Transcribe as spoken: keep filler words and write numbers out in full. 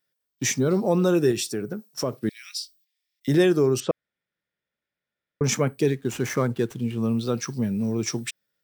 düşünüyorum. Onları değiştirdim. Ufak bir nüans. İleri doğru konuşmak gerekiyorsa şu anki yatırımcılarımızdan çok memnunum. Orada çok bir